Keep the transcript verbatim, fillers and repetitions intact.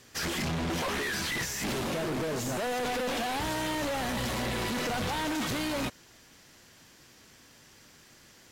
Eu quero gozar. Secretária, que trabalho de